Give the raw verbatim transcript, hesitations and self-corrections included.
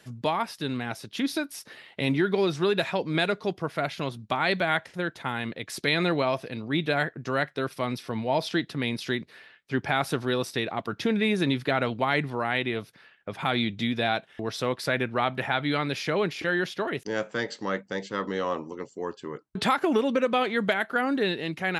Boston, Massachusetts. And your goal is really to help medical professionals buy back their time, expand their wealth, and redirect their funds from Wall Street to Main Street through passive real estate opportunities. And you've got a wide variety of of how you do that. We're so excited, Rob, to have you on the show and share your story. Yeah, thanks, Mike. Thanks for having me on. Looking forward to it. Talk a little bit about your background and, and kind of